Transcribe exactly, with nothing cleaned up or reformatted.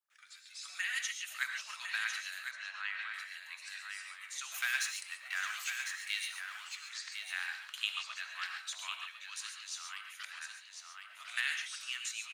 Imagine if I just want to go back to that thing so fascinating that Downshifter is Downshifter that came up with that line on the spot that it wasn't designed for that design. Imagine when the M C U